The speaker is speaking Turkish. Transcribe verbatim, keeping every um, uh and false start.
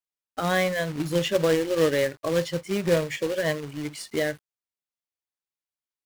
Aynen. İzoş'a bayılır oraya. Alaçatı'yı görmüş olur hem lüks bir yer.